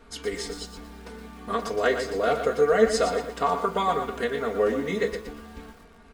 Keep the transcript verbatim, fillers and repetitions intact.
spaces. Mount the light to the left or to the right side, top or bottom, depending on where you need it.